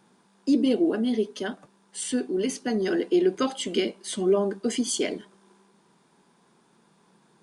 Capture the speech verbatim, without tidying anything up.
Ibéro-américains, ceux où l'espagnol et le portugais sont langues officielles.